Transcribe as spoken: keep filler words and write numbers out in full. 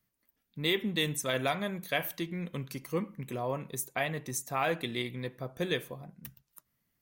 Neben den zwei langen, kräftigen und gekrümmten Klauen ist eine distal gelegene Papille vorhanden.